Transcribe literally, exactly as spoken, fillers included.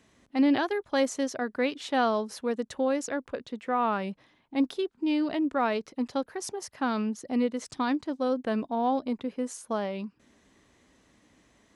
And in other places are great shelves where the toys are put to dry and keep new and bright until Christmas comes and it is time to load them all into his sleigh.